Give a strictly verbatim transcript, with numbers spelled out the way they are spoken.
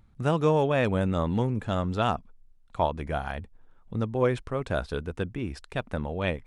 "They'll go away when the moon comes up," called the guide, when the boys protested that the beast kept them awake.